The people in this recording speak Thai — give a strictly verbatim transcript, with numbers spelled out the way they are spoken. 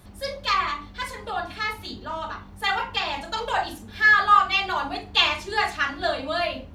ซึ่งแกถ้าฉันโดนแค่สี่รอบอะแสดงว่าแกจะต้องโดนอีกสิบห้ารอบแน่นอนเว้ยแกเชื่อฉันเลยเว้ย